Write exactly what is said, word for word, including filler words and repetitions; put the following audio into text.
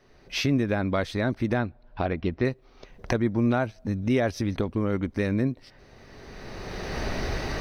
şimdiden başlayan Fidan hareketi. Tabii bunlar diğer sivil toplum örgütlerinin